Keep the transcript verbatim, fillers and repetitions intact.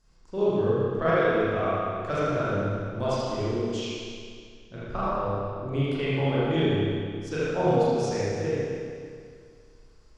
Clover privately thought Cousin Helen must be a witch, and Papa, when he came home at noon, said almost the same thing.